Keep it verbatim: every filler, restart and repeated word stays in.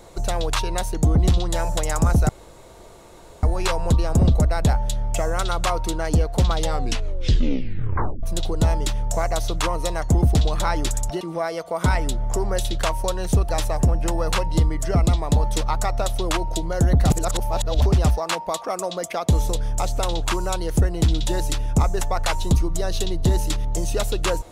Time wo che na se broni mu nyampon ya masa wo ye omode am nko dada twa run about na ye ko Miami tini konami kwada so bronze na crew from Ohio je wa ye ko hayo crew Mexican phone so gasa konjo we hodie medra na mamoto akata fo wo ku America black of fast wo nya fo no pakra no matwa to so ashtan wo crew na ne friend in New Jersey abes pack a chinti obi an she ni Jersey in so